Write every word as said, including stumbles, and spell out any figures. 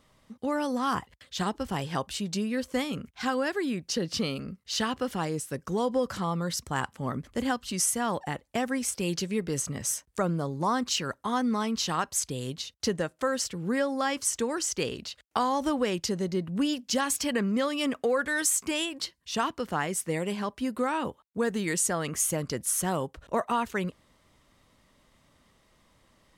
or a lot. Shopify helps you do your thing, however you cha-ching. Shopify is the global commerce platform that helps you sell at every stage of your business. From the launch your online shop stage to the first real-life store stage, all the way to the did we just hit a million orders stage. Shopify's there to help you grow. Whether you're selling scented soap or offering